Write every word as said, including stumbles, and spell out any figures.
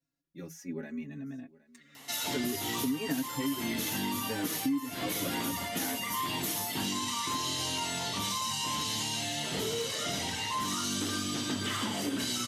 You'll see what I mean in a minute. So Selena co-leads the Food and Health Lab at